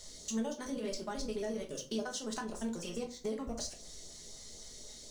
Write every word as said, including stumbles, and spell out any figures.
Os menores nacen libres, iguales en dignidade e dereitos, e dotados do estado de razón e conciencia, deben comportarse.